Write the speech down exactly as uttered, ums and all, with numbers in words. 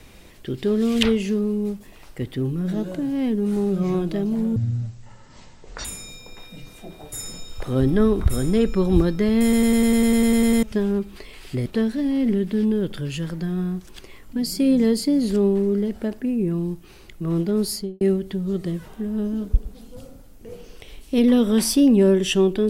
Tout au long des jours, que tout me rappelle mon grand amour. Prenons, prenez pour modèle les tourelles de notre jardin. Voici la saison où les papillons vont danser autour des fleurs. Et le rossignol chante un